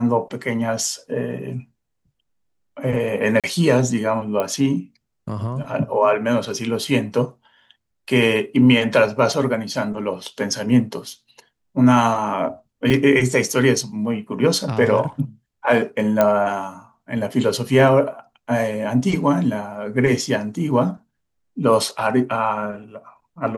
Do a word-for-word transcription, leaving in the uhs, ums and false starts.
pequeñas eh, eh, energías, digámoslo así, Ajá. o al menos así lo siento, que y mientras vas organizando los pensamientos. Una, e- esta historia es muy curiosa, A ver. pero al- en la, en la filosofía eh, antigua, en la Grecia antigua, los, ari- a, a